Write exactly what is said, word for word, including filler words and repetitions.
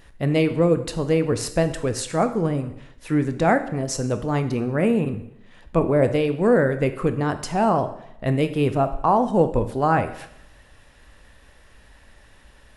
and they rode till they were spent with struggling through the darkness and the blinding rain. But where they were, they could not tell, and they gave up all hope of life.